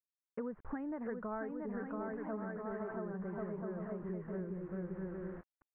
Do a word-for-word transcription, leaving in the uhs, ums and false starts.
It was plain that her guards and her guards